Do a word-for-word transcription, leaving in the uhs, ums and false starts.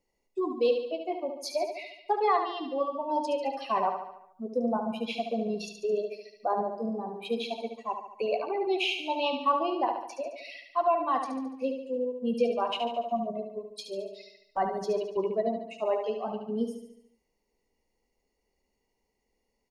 একটু বেগ পেতে হচ্ছে। তবে আমি বলবো না যে এটা খারাপ। নতুন মানুষের সাথে মিশতে বা নতুন মানুষের সাথে থাকতে আমার বেশ মানে ভালোই লাগছে। আবার মাঝে মধ্যে একটু নিজের বাসার কথা মনে পড়ছে বা নিজের পরিবারের সবাইকে অনেক মিস